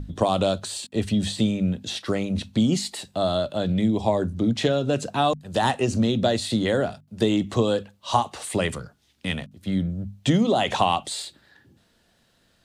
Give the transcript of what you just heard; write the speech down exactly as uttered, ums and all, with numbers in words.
products. If you've seen Strange Beast, uh, a new hard bucha that's out, that is made by Sierra. They put hop flavor in it. If you do like hops,